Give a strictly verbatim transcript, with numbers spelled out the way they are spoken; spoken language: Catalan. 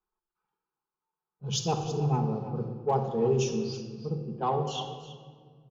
Està formada per quatre eixos verticals.